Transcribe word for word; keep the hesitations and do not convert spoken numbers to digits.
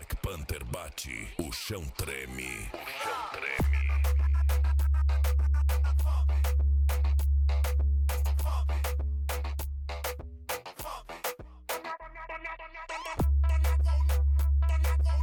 Black Panther bate, o chão treme, o chão treme.